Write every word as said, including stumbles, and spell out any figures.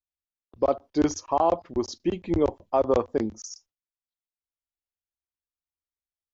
But this heart was speaking of other things.